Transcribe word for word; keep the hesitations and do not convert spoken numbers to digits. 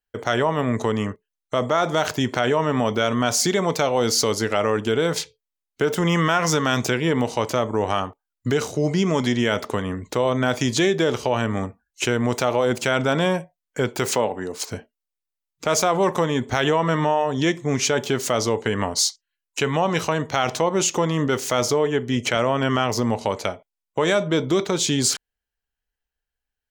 پیاممون کنیم و بعد وقتی پیام ما در مسیر متقاعد سازی قرار گرفت بتونیم مغز منطقی مخاطب رو هم به خوبی مدیریت کنیم تا نتیجه دلخواهمون که متقاعد کردنه اتفاق بیفته. تصور کنید پیام ما یک موشک فضاپیماست که ما میخوایم پرتابش کنیم به فضای بیکران مغز مخاطب. باید به دو تا چیز